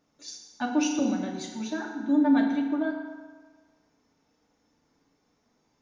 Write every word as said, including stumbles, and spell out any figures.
Acostumen a disposar d'una matrícula.